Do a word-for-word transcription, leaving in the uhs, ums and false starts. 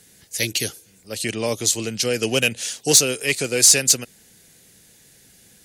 Thank you. Lucky Larkers will enjoy the win and also echo those sentiments.